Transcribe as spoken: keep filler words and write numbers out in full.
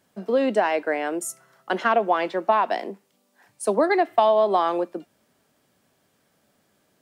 blue diagrams on how to wind your bobbin. So we're going to follow along with the